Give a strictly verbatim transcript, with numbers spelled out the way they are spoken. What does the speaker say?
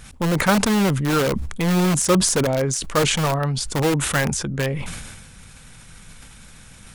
On the continent of Europe, England subsidized Prussian arms to hold France at bay.